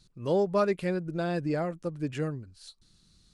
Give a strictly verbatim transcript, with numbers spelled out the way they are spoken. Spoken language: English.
Nobody can deny the art of the Germans.